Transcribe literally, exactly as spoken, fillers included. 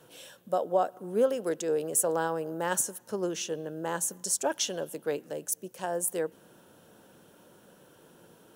But what really we're doing is allowing massive pollution and massive destruction of the Great Lakes because they're